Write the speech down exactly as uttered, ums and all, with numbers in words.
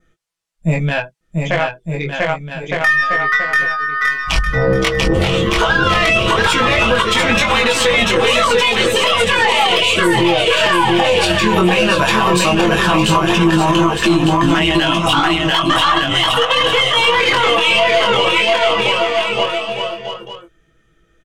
Amen. Amen. Amen. Amen. Hi! What's your name? Did you join us, Angel? Sure did. You're the man of the house. I'm gonna come talk to you more. Talk to you more. Man up. Man up. Man up.